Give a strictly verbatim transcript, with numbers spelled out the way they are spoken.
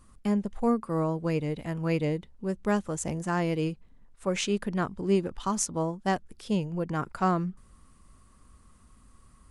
and the poor girl waited and waited with breathless anxiety, for she could not believe it possible that the king would not come.